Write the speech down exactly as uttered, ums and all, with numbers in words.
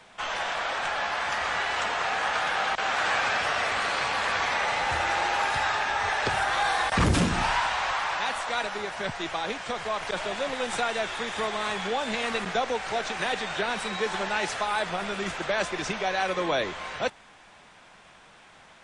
That's got to be a fifty-five. He took off just a little inside that free throw line, one-handed and double clutch it. Magic Johnson gives him a nice five underneath the basket as he got out of the way. Let's